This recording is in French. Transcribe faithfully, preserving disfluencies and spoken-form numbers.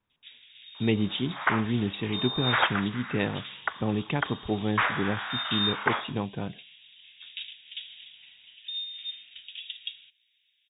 Medici conduit une série d'opérations militaires dans les quatre provinces de la Sicile occidentale.